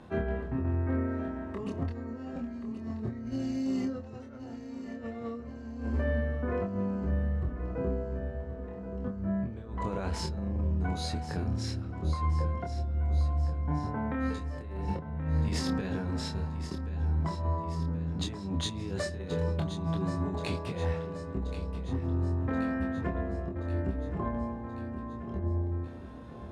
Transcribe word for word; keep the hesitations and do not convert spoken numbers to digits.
Meu coração não se cansa, não se cansa, não se cansa de ter esperança, esperança, esperança de um dia ser tudo o que quer, o que quer.